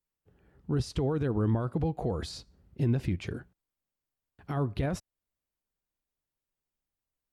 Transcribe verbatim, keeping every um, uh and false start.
restore their remarkable course in the future. Our guest